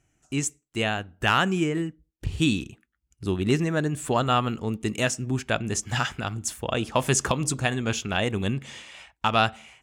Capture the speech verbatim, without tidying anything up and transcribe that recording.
ist der Daniel P. So, wir lesen immer den Vornamen und den ersten Buchstaben des Nachnamens vor. Ich hoffe, es kommt zu keinen Überschneidungen. Aber